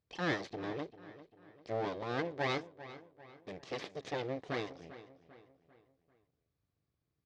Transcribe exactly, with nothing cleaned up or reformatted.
Pause a moment, draw a long breath, and kiss the children quietly.